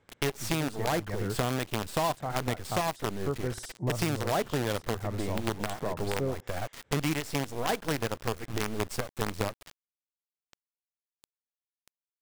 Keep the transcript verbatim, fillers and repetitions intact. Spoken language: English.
it seems likely, so I'm making a soft, I'd make a softer move here. It seems likely that a perfect being would not make a world like that. Indeed, it seems likely that a perfect being would set things up